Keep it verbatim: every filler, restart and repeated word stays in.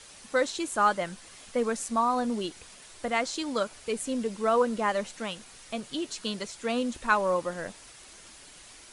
First she saw them. They were small and weak, but as she looked they seemed to grow and gather strength, and each gained a strange power over her.